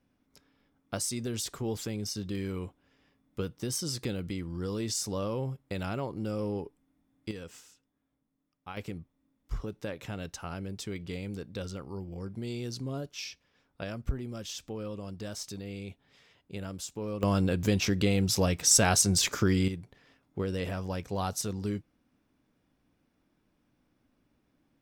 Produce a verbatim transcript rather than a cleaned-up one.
I see there's cool things to do, but this is going to be really slow, and I don't know if I can put that kind of time into a game that doesn't reward me as much. Like, I'm pretty much spoiled on Destiny, and I'm spoiled on adventure games like Assassin's Creed, where they have like lots of loot